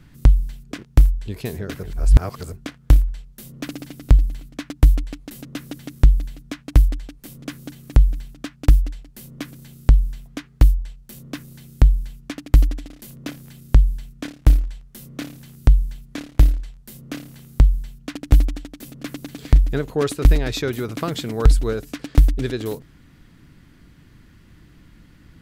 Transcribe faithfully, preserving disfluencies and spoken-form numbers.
You can't hear it because it's past algorithm. And of course, the thing I showed you with the function works with individual